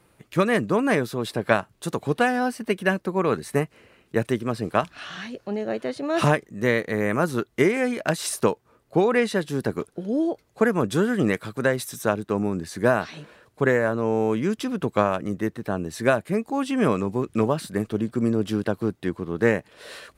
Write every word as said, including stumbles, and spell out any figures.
去年どんな予想をしたか、ちょっと答え合わせ的なところをですねやっていきませんか。はい、お願いいたします。はい、で、えー、まず エーアイ アシスト高齢者住宅、おこれも徐々にね拡大しつつあると思うんですが、はい、これあの YouTube とかに出てたんですが、健康寿命をのぼ伸ばす、ね、取り組みの住宅っていうことで、